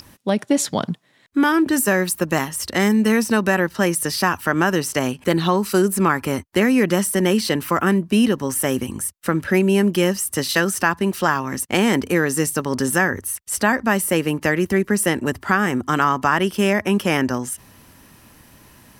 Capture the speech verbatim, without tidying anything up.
like this one. Mom deserves the best, and there's no better place to shop for Mother's Day than Whole Foods Market. They're your destination for unbeatable savings, from premium gifts to show-stopping flowers and irresistible desserts. Start by saving thirty-three percent with Prime on all body care and candles.